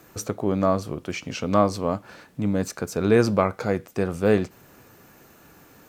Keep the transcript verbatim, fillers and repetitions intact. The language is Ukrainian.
З такою назвою, точніше, назва німецька – це «Lesbarkeit der Welt».